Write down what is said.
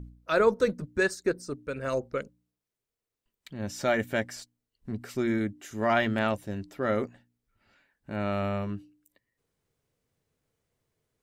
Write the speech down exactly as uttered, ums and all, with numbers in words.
I don't think the biscuits have been helping. Uh, side effects include dry mouth and throat. Um,